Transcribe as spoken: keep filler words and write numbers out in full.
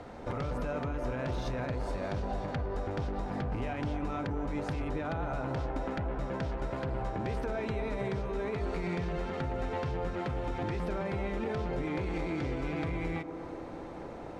Просто возвращайся, я не могу без тебя, без твоей улыбки, без твоей любви.